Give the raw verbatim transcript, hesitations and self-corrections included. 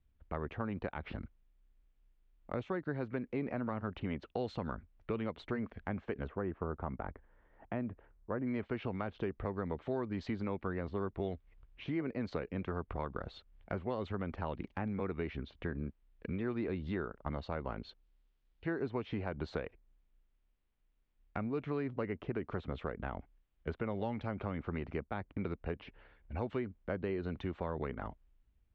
by returning to action. Our striker has been in and around her teammates all summer, building up strength and fitness ready for her comeback. And writing the official matchday program before the season opener against Liverpool, she gave an insight into her progress, as well as her mentality and motivations during nearly a year on the sidelines. Here is what she had to say. "I'm literally like a kid at Christmas right now. It's been a long time coming for me to get back into the pitch, and hopefully that day isn't too far away now.